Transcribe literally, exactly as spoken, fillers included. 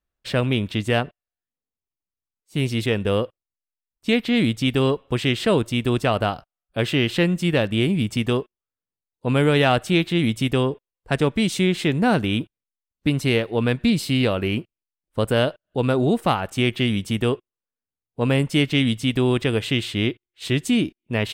生命之江。信息选读：接之于基督不是受基督教导，而是生机的连于基督。我们若要接之于基督，他就必须是那灵，并且我们必须有灵，否则我们无法接之于基督。我们接之于基督这个事实，实际乃是